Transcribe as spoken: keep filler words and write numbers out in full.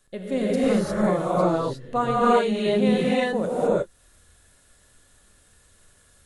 Advanced profiles by the alien foot.